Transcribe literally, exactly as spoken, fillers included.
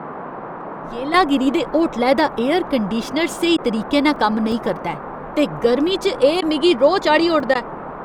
येलागिरी दे होटलै दा air conditioner स्हेई तरीके नै कम्म नेईं करदा ऐ ते गर्मी च एह् मिगी रोह् चाढ़ी ओड़दा ऐ।